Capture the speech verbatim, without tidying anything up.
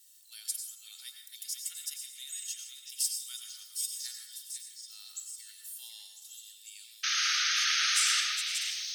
last one, but I, I guess I kind of take advantage of the decent weather while we still have it uh, here in the fall in the um,